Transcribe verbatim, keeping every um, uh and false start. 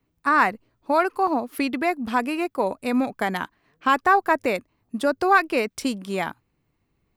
ᱟᱨ ᱦᱚᱲ ᱠᱚᱦᱚᱸ ᱯᱷᱤᱰᱵᱮᱠ ᱵᱷᱟᱜᱮ ᱜᱮᱠᱚ ᱮᱢᱚᱜ ᱠᱟᱱᱟ, ᱦᱟᱛᱟᱣ ᱠᱟᱛᱮᱫ ᱡᱚᱛᱚᱣᱟᱜ ᱜᱮ ᱴᱷᱤᱠ ᱜᱮᱭᱟ ᱾